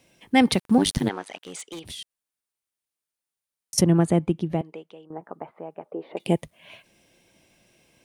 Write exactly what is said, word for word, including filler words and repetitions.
Nem csak most, hanem az egész év. Köszönöm az eddigi vendégeimnek a beszélgetéseket.